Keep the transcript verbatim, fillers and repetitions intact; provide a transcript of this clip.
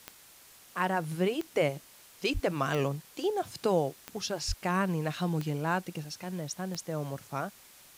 Άρα βρείτε, δείτε μάλλον τι είναι αυτό που σας κάνει να χαμογελάτε και σας κάνει να αισθάνεστε όμορφα